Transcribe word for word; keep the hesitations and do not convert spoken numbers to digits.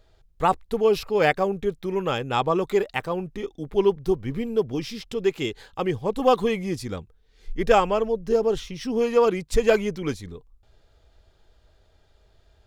প্রাপ্তবয়স্ক অ্যাকাউন্টের তুলনায় নাবালকের অ্যাকাউন্টে উপলব্ধ বিভিন্ন বৈশিষ্ট্য দেখে আমি হতবাক হয়ে গিয়েছিলাম। এটা আমার মধ্যে আবার শিশু হয়ে যাওয়ার ইচ্ছে জাগিয়ে তুলেছিল।